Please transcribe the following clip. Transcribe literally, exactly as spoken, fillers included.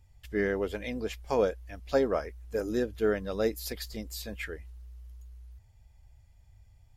Shakespeare was an English poet and playwright that lived during the late sixteenth century.